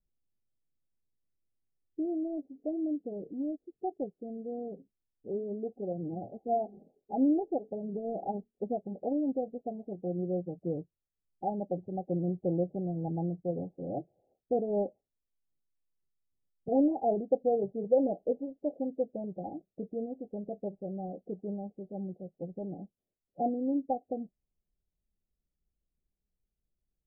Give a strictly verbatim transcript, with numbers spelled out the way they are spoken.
Sí, no, totalmente. Y es esta cuestión de eh, lucro, ¿no? O sea, a mí me sorprende, a- o sea, como- obviamente ahorita estamos sorprendidos de que a una persona con un teléfono en la mano puede hacer, pero uno ahorita puede decir, bueno, es esta gente tonta que tiene su cuenta personal, que tiene acceso a muchas personas. A mí me impacta.